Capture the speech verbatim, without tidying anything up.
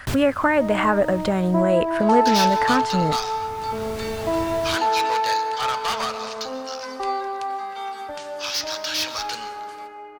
We acquired the habit of dining late from living on the continent.